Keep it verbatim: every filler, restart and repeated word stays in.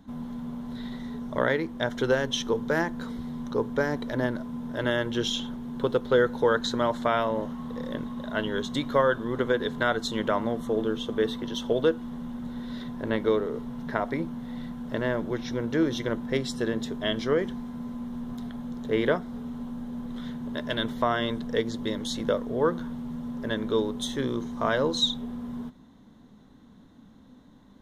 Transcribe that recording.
Alrighty, after that just go back, go back, and then and then just put the player core X M L file in, on your S D card, root of it. If not, it's in your download folder, so basically just hold it and then go to copy, and then what you're going to do is you're going to paste it into Android data, and then find x b m c dot org, and then go to files,